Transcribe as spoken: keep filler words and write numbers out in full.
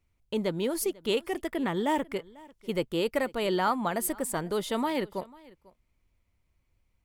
இந்த மியூசிக் கேக்கறதுக்கு நல்லா இருக்கு. இத கேக்கறப்ப எல்லாம் மனசுக்கு சந்தோஷமா இருக்கும்.